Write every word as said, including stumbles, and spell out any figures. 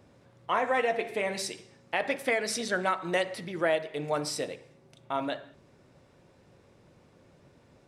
I write epic fantasy. Epic fantasies are not meant to be read in one sitting. Um,